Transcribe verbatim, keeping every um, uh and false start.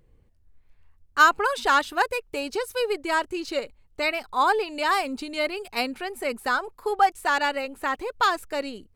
આપણો શાશ્વત એક તેજસ્વી વિદ્યાર્થી છે! તેણે all India engineering entrance exam ખૂબ જ સારા રેન્ક સાથે પાસ કરી.